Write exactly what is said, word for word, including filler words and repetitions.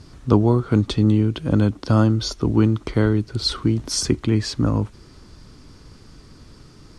The war continued, and at times the wind carried the sweet, sickly smell of